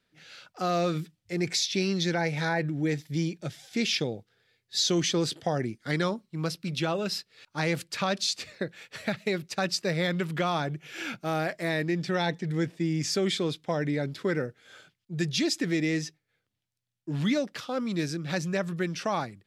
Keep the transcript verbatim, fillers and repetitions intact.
of an exchange that I had with the official Socialist Party. I know you must be jealous. I have touched, I have touched the hand of God uh, and interacted with the Socialist Party on Twitter. The gist of it is, real communism has never been tried.